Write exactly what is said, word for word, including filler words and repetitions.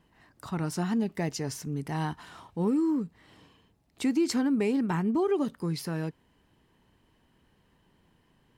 걸어서 하늘까지였습니다. 어휴, 주디 저는 매일 만보를 걷고 있어요.